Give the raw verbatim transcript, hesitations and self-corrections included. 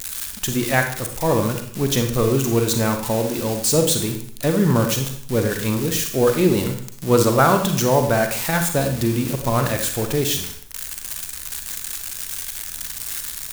to the Act of Parliament, which imposed what is now called the Old Subsidy, every merchant, whether English or alien, was allowed to draw back half that duty upon exportation.